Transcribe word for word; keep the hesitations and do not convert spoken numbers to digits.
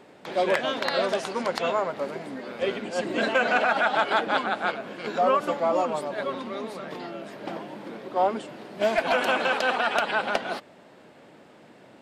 Pero se come cialama ta δεν είναι. Έγινε χρόνο καλά να πω. Το κάνεις.